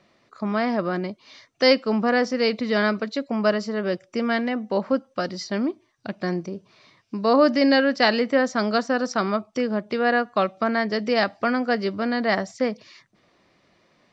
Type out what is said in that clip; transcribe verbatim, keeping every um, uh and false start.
ସମୟ ହେବନି। ତ ଏଇ କୁମ୍ଭ ରାଶିରେ ଏଇଠି ଜଣାପଡ଼ୁଛି କୁମ୍ଭ ରାଶିର ବ୍ୟକ୍ତିମାନେ ବହୁତ ପରିଶ୍ରମୀ ଅଟନ୍ତି। ବହୁ ଦିନରୁ ଚାଲିଥିବା ସଂଘର୍ଷର ସମାପ୍ତି ଘଟିବାର କଳ୍ପନା ଯଦି ଆପଣଙ୍କ ଜୀବନରେ ଆସେ